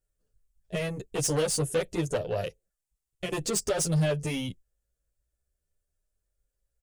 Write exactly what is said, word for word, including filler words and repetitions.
and it's less effective that way. And it just doesn't have the